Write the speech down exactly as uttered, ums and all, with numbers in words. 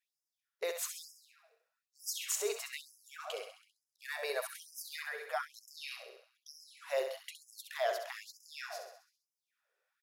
It's state to you game. I mean, of course, you know, you got you, you had to do this past past years.